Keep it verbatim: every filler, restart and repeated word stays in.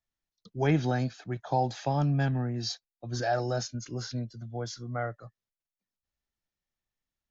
"Wavelength" recalled fond memories of his adolescence listening to The Voice of America.